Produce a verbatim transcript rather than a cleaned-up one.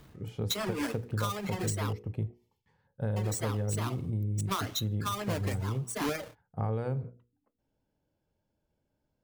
że setki lat po tej sztuki naprawiali i czyścili, ale